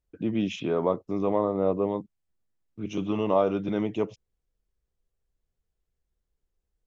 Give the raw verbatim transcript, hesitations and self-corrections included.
İyi bir iş ya. Baktığın zaman hani adamın vücudunun aerodinamik yapısı